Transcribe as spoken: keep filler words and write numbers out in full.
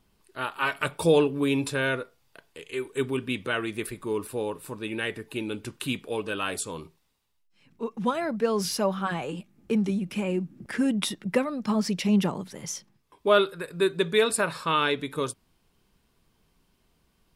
a, a cold winter, it, it will be very difficult for, for the United Kingdom to keep all the lights on. Why are bills so high in the U K? Could government policy change all of this? Well, the, the, the bills are high because